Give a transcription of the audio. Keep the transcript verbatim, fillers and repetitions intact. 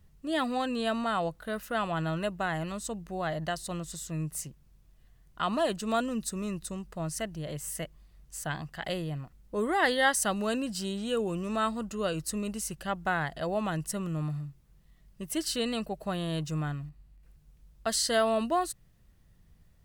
ne ɛho nneɛma a wɔkrafra amana ne baa ɛno nso bo a ɛda so no soso nti ama adwuma no ntumi ntumpɔn sɛdeɛ ɛsɛ sanka ɛyɛ no. Owura Ayere Asamoah ni gye yie wɔ nnwuma ahodoɔ a etumi de sika baa ɛwɔ mantam no ho. Ne tikyiri ne nkokɔnyɛn adwuma no. Ɔhyɛ wɔn bɔn